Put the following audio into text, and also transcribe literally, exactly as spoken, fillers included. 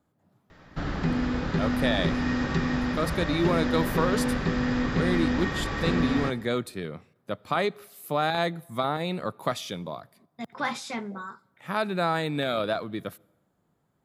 Okay. Koska, do you want to go first? Where do you, which thing do you want to go to? The pipe, flag, vine, or question block? The question block. How did I know that would be the